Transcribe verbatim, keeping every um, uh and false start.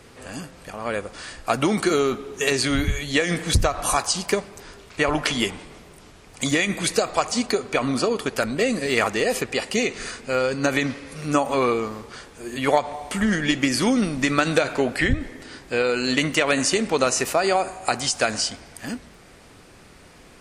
per la relève. Ah, donc, euh, il y a un constat pratique per lo client. Il y a un constat pratique per nosaltres també, et R D F, perquè euh, non, euh, il n'y aura plus les besoins de mandat qu'aucun, euh, l'intervention pourra se faire à distance. Hein?